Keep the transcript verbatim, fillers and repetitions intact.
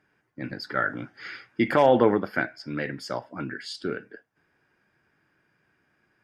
in his garden. He called over the fence and made himself understood.